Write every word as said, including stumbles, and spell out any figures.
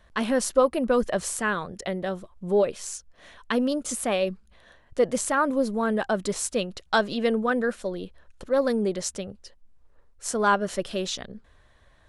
I have spoken both of sound and of voice. I mean to say that the sound was one of distinct, of even wonderfully, thrillingly distinct syllabification.